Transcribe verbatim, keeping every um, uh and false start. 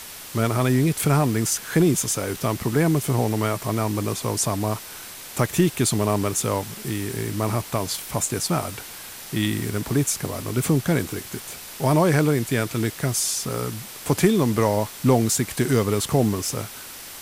Men han är ju inget förhandlingsgeni så att säga, utan problemet för honom är att han använder sig av samma taktiker som man använder sig av i, i Manhattans fastighetsvärld, i den politiska världen, och det funkar inte riktigt. Och han har ju heller inte egentligen lyckats eh, få till någon bra långsiktig överenskommelse